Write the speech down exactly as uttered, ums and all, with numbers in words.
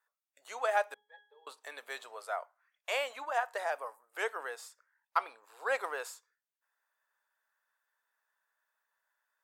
you would have to vet those individuals out. And you would have to have a vigorous, I mean rigorous